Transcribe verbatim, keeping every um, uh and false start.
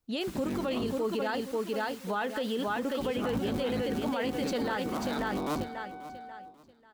ஏன் குறுக்கு வழியில் போகிறாய் போகிறாய் வாழ்க்கையில் வாழ்க்கை வழிகள் எந்த இடத்திற்கும் அழைத்துச் செல்லாய் செல்லாய் செல்லாய் செல்லாய்